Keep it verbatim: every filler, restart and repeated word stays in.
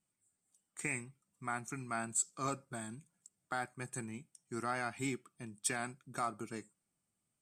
King, Manfred Mann's Earth Band, Pat Metheny, Uriah Heep and Jan Garbarek.